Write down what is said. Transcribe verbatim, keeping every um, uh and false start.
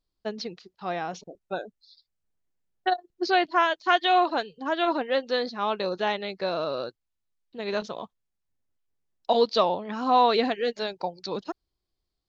申请葡萄牙身份。对，所以他他就很他就很认真想要留在那个那个叫什么欧洲，然后也很认真的工作。他